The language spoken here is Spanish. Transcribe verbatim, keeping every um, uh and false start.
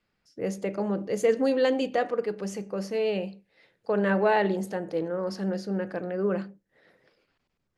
Esté como es es muy blandita porque, pues, se cose con agua al instante, ¿no? O sea, no es una carne dura.